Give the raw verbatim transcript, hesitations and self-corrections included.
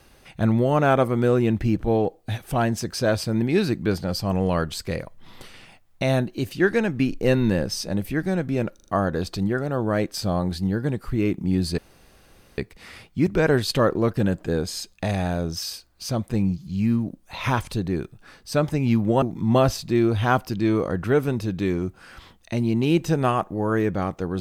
And one out of a million people find success in the music business on a large scale. And if you're going to be in this, and if you're going to be an artist, and you're going to write songs, and you're going to create music, you'd better start looking at this as something you have to do, something you want, must do, have to do, are driven to do, and you need to not worry about the results.